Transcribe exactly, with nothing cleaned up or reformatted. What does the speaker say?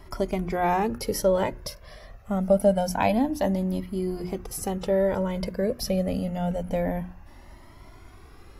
click and drag to select um, both of those items, and then if you hit the center align to group so that you know that they're